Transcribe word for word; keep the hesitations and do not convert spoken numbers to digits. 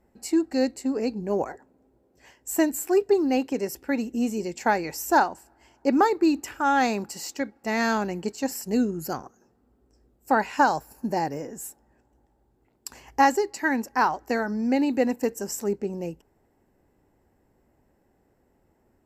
too good to ignore. Since sleeping naked is pretty easy to try yourself, it might be time to strip down and get your snooze on. For health, that is. As it turns out, there are many benefits of sleeping naked.